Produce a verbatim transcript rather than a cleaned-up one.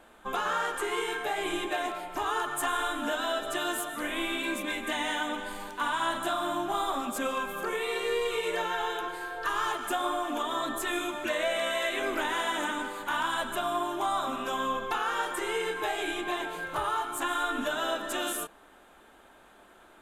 Party, baby, part-time love just brings me down. I don't want your freedom. I don't want to play around. I don't want nobody, baby. Part-time love just